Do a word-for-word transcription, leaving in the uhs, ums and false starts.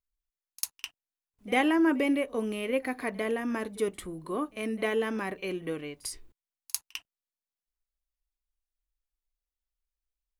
Dala ma bende ong'ere kaka dala mar jotugo en dala mar Eldoret.